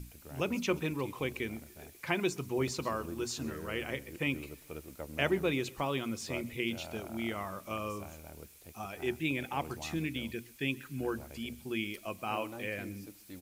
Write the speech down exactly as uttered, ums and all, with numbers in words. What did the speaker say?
Let me jump in real quick and kind of as the voice of our listener, right? I think everybody is probably on the same page that we are of uh, it being an opportunity to think more deeply about and